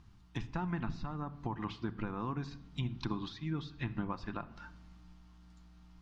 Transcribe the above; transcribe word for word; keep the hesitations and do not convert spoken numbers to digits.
Está amenazada por los depredadores introducidos en Nueva Zelanda.